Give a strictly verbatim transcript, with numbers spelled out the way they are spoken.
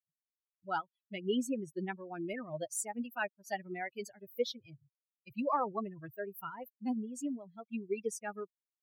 Well, magnesium is the number one mineral that seventy-five percent of Americans are deficient in. If you are a woman over thirty-five, magnesium will help you rediscover